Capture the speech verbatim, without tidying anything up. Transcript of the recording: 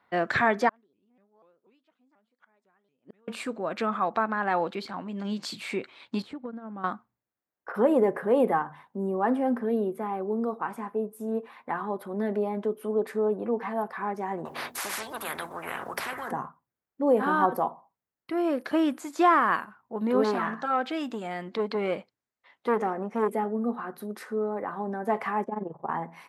呃卡尔加里，我我一直很想去卡尔加里，没有去过，正好我爸妈来，我就想我们能一起去。你去过那儿吗？可以的，可以的，你完全可以在温哥华下飞机，然后从那边就租个车一路开到卡尔加里，其实一点都不远，我开过的，路也很好走。对，可以自驾，我没有想到这一点，对对。对的，你可以在温哥华租车，然后呢在卡尔加里还。